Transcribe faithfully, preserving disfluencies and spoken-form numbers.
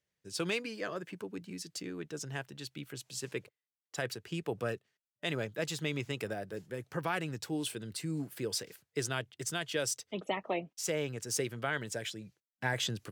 So maybe you know, other people would use it too. It doesn't have to just be for specific types of people. But anyway, that just made me think of that, that like, providing the tools for them to feel safe is not, it's not just exactly saying it's a safe environment. It's actually actions